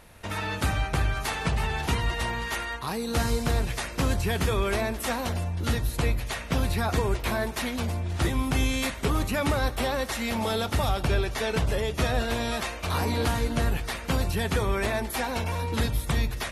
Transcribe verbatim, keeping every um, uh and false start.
Eyeliner तुझ्या डोळ्यांचा, lipstick तुझ्या ओठांची, बिंदी तुझ्या माथ्याची मला पागल करते ग. आयलाइनर तुझ्या डोळ्यांचा, लिपस्टिक